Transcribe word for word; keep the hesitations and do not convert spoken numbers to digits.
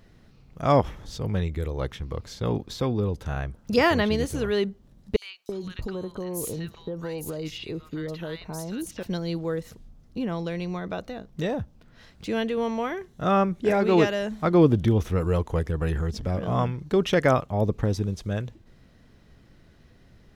Oh, so many good election books. So so little time. Yeah, and I mean, this is a really big political, political and civil rights, rights issue of our time. So it's definitely worth, you know, learning more about that. Yeah. Do you want to do one more? Um, yeah, I'll go, with, I'll go with the dual threat real quick everybody hears about. Really? Um, go check out All the President's Men.